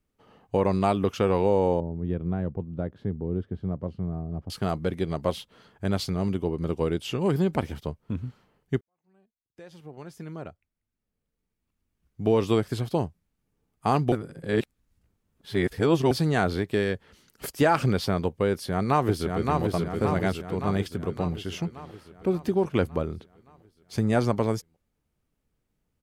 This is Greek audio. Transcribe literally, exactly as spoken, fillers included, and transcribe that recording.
ο Ρονάλντο, ξέρω εγώ, γερνάει, οπότε εντάξει, μπορείς και εσύ να πας να, να φας ένα μπέργκερ, να πας ένα σινεμά με, με το κορίτσι σου. Όχι, δεν υπάρχει αυτό. Mm-hmm. Υπάρχουν τέσσερις προπονήσεις την ημέρα. Μπορείς να το δεχτείς αυτό? Αν μπορείς, έχει σχεδόν δεν σε νοιάζει και φτιάχνεσαι, να το πω έτσι, ανάβεσαι όταν θες να κάνεις το, όταν έχεις την προπόνησή σου, τότε τι work-life balance? Σε νοιάζει να πας να δεις